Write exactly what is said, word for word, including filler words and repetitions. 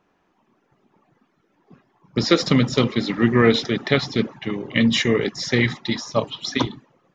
The system itself is rigorously tested to ensure its safety sub-sea.